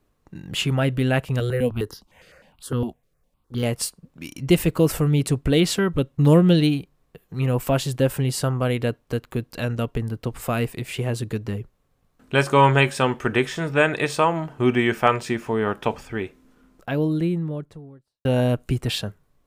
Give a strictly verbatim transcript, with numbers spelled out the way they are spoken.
she might be lacking a little bit. So yeah, it's difficult for me to place her, but normally, you know, Vash is definitely somebody that, that could end up in the top five if she has a good day. Let's go and make some predictions then, Issam. Who do you fancy for your top three? I will lean more towards uh, Pietersen.